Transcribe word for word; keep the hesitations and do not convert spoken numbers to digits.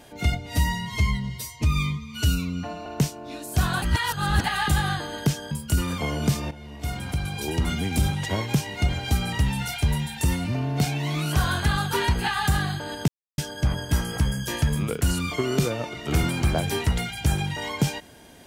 Let's put out the light.